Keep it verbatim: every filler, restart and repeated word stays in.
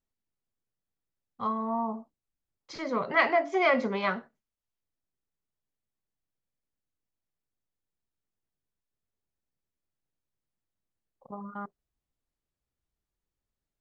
哦，这种那那质量怎么样？哇，